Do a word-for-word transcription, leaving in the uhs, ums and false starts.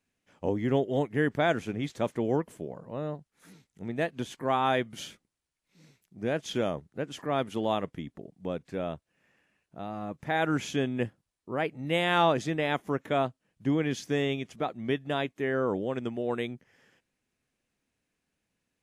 Oh, you don't want Gary Patterson. He's tough to work for. Well, I mean, that describes that's uh, that describes a lot of people. But uh, uh, Patterson right now is in Africa doing his thing. It's about midnight there or one in the morning.